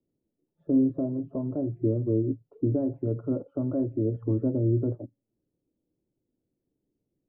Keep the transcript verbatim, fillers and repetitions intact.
深山双盖蕨为蹄盖蕨科双盖蕨属下的一个种。